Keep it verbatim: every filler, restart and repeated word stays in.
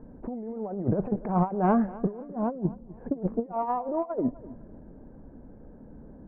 พรุ่งนี้มันวันหยุดราชการนะรู้ยังหยุดยาวด้วย